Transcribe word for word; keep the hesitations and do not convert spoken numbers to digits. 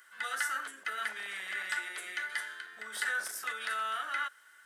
వసంతమే ఉషస్సులా